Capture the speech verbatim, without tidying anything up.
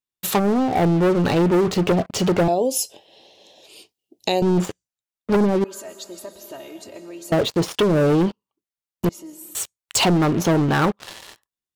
fire and wasn't able to get to the girls. And when I researched this episode and researched the story, this is ten months on now,